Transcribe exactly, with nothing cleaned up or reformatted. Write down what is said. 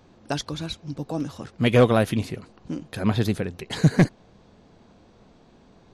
las cosas un poco a mejor. Me quedo con la definición, mm. que además es diferente.